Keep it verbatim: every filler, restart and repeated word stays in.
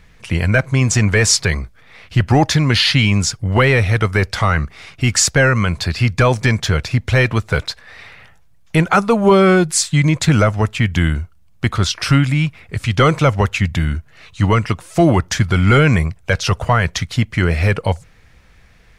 And that means investing. He brought in machines way ahead of their time. He experimented. He delved into it. He played with it. In other words, you need to love what you do, because truly, if you don't love what you do, you won't look forward to the learning that's required to keep you ahead of